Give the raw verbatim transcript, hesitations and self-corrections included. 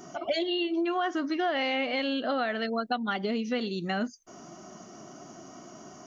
El Ñuazú Pico es el hogar de guacamayos y felinos.